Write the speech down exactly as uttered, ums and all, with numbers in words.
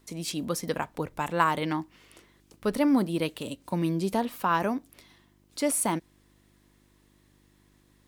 Se di cibo si dovrà pur parlare, no? Potremmo dire che, come in Gita al faro, c'è sempre